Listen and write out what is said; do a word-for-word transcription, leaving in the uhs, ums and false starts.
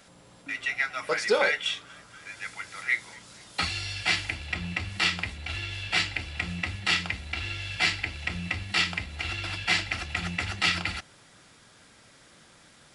Let's do it.